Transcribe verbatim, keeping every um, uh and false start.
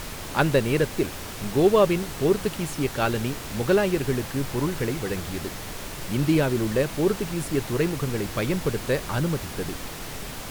அந்த நேரத்தில் கோவாவின் போர்த்துகீசிய காலனி முகலாயர்களுக்கு பொருள்களை வழங்கியது, இந்தியாவில் உள்ள போர்த்துகீசிய துறைமுகங்களைப் பயன்படுத்த அனுமதித்தது.